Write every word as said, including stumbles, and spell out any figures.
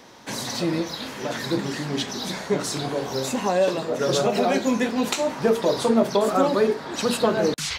ستيني الله يحفظك ماشي مشكل. ميرسي بوكو اخويا. صحة يلاه. واش غنحل لكم ندير لكم الفطور؟ دير فطور، صومنا فطور البيض. شنو تفطر؟